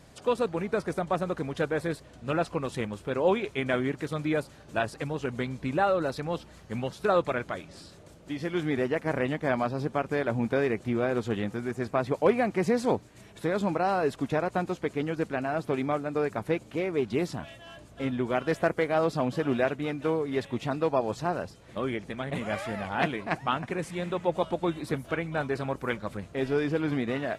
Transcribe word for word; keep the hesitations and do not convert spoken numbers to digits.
Cosas bonitas que están pasando que muchas veces no las conocemos, pero hoy en A Vivir que son días las hemos ventilado, las hemos mostrado para el país. Dice Luz Mireya Carreño, que además hace parte de la junta directiva de los oyentes de este espacio. Oigan, ¿qué es eso? Estoy asombrada de escuchar a tantos pequeños de Planadas Tolima hablando de café. ¡Qué belleza! En lugar de estar pegados a un celular viendo y escuchando babosadas. Oye, el tema generacional, van creciendo poco a poco y se impregnan de ese amor por el café. Eso dice Luz Mireya.